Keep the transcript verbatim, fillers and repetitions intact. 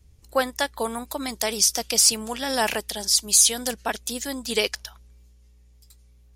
Cuenta con un comentarista que simula la retransmisión del partido en directo.